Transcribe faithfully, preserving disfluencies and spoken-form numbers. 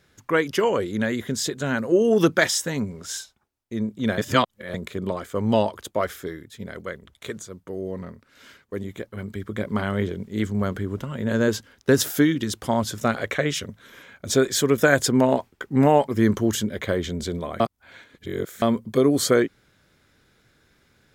great joy. You know, you can sit down. All the best things in, you know, I think in life are marked by food. You know, when kids are born and when you get when people get married and even when people die. You know, there's there's food is part of that occasion, and so it's sort of there to mark mark the important occasions in life. Um, but also